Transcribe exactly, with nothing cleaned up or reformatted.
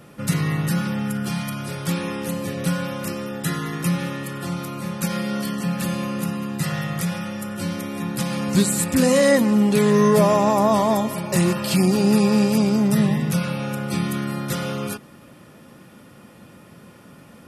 The splendor of a king.